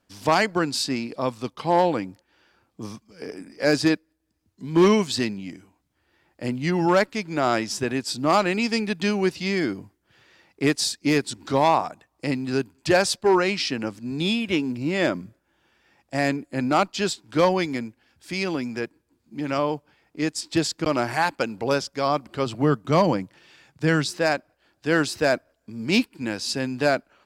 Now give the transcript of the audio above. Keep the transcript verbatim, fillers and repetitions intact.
vibrancy of the calling as it moves in you, and you recognize that it's not anything to do with you, it's, it's God, and the desperation of needing Him, and, and not just going and feeling that, you know, it's just going to happen, bless God, because we're going. There's that, there's that meekness and that